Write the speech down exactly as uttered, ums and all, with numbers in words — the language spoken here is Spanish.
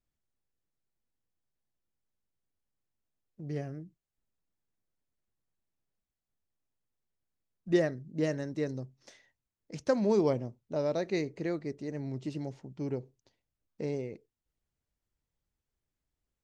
Bien, bien, bien, entiendo. Está muy bueno. La verdad que creo que tiene muchísimo futuro. Eh,